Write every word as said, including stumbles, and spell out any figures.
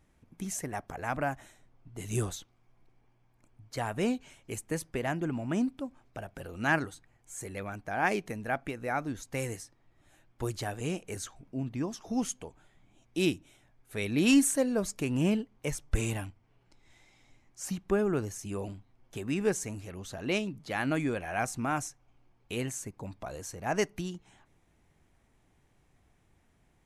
dice la palabra de Dios. Yahvé está esperando el momento para perdonarlos. Se levantará y tendrá piedad de ustedes, pues Yahvé es un Dios justo y felices los que en Él esperan. Sí, pueblo de Sión, que vives en Jerusalén, ya no llorarás más. Él se compadecerá de ti